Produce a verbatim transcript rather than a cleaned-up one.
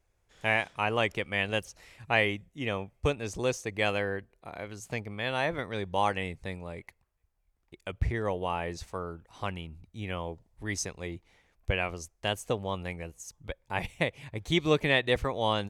I I like it, man. That's I you know putting this list together. I was thinking, man, I haven't really bought anything like apparel wise for hunting, you know, recently. But I was that's the one thing that's I I keep looking at different ones.